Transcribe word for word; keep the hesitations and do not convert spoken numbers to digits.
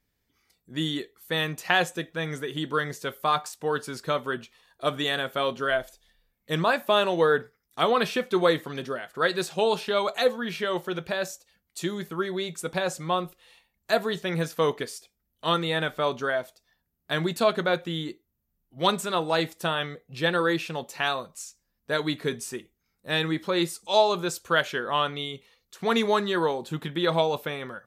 the fantastic things that he brings to Fox Sports' coverage of the N F L draft. And my final word, I want to shift away from the draft, right? This whole show, every show for the past two, three weeks, the past month, everything has focused on the N F L draft. And we talk about the once-in-a-lifetime generational talents that we could see. And we place all of this pressure on the twenty-one-year-old who could be a Hall of Famer,